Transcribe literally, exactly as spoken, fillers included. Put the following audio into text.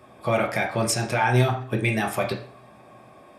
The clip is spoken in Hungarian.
arra kell koncentrálnia, hogy mindenfajta